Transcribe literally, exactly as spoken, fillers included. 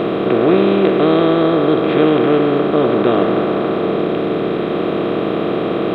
We are children of God.